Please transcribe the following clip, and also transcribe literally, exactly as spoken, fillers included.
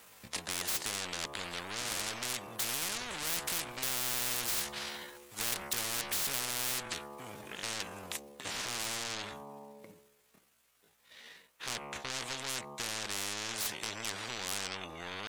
to be a stand-up in the room. I mean, do you recognize the dark side and how, how prevalent that is in your line of work?